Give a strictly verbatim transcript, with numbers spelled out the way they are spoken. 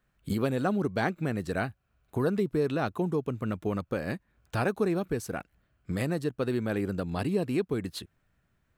இவனெல்லாம் ஒரு பேங்க் மேனேஜரா? குழந்தை பேர்ல அக்கவுண்ட் ஓபன் பண்ண போனப்ப தரக்குறைவா பேசுறான். மேனேஜர் பதவி மேல இருந்த மரியாதையே போயிடுச்சு.